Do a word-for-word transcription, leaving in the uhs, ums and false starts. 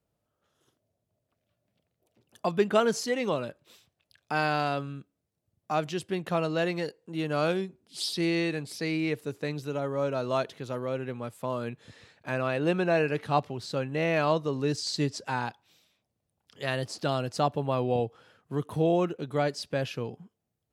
I've been kind of sitting on it. Um, I've just been kind of letting it, you know, sit and see if the things that I wrote I liked, because I wrote it in my phone, and I eliminated a couple. So now the list sits at, and it's done. It's up on my wall. Record a great special.